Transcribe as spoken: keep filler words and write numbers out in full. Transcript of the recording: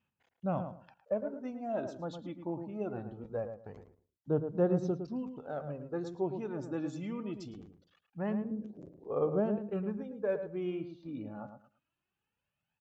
Now, everything else must be coherent with that way. That there is a truth. I mean, there is coherence. There is unity. When uh, when anything that we hear